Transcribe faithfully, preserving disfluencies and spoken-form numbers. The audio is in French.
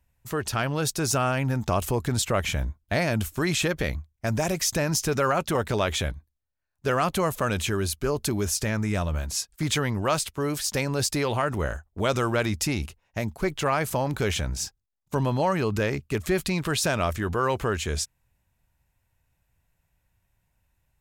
For timeless design and thoughtful construction, and free shipping, and that extends to their outdoor collection. Their outdoor furniture is built to withstand the elements, featuring rust-proof stainless steel hardware, weather-ready teak, and quick-dry foam cushions. For Memorial Day, get fifteen percent off your Burrow purchase